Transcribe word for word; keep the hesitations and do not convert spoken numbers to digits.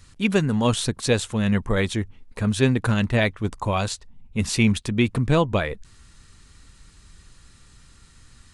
Even the most successful enterpriser comes into contact with cost and seems to be compelled by it.